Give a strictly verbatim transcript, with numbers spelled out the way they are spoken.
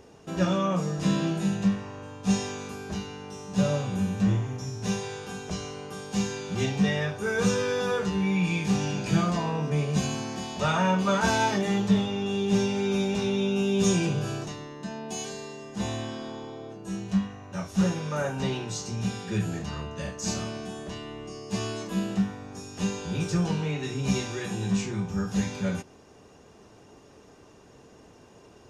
Darling, darling, you never even call me by my name. Now, a friend of mine named Steve Goodman wrote that song. He told me that he had written a true perfect country